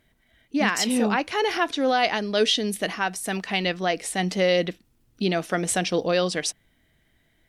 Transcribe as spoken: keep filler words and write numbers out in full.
Yeah, and so I kind of have to rely on lotions that have some kind of like scented, you know, from essential oils or something.